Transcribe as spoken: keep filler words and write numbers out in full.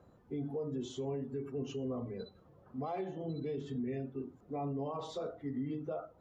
em condições de funcionamento. Mais um investimento na nossa querida